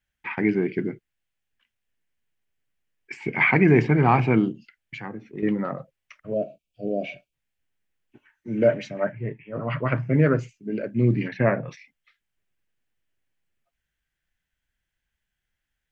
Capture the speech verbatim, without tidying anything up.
حاجة زي كده. س- حاجة زي سن العسل، مش عارف ايه من ع- هو هو لا مش عارف، هي هي واحد- واحدة ثانية بس للأبنودي، هي شاعر أصلا.